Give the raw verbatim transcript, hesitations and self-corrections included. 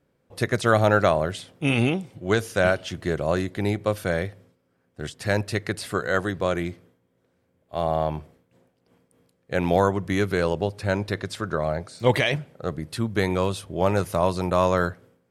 Tickets are one hundred dollars. Mm-hmm. With that, you get all-you-can-eat buffet. There's ten tickets for everybody, um, and more would be available. ten tickets for drawings. Okay. There'll be two bingos, one one thousand dollars